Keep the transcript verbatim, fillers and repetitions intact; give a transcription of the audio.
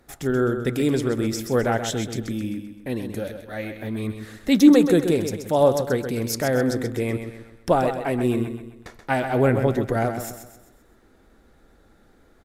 after the game is released for it actually to be any good, right? I mean, they do make good games. Like Fallout's a great game, Skyrim's a good game, but I mean, I, I wouldn't hold your breath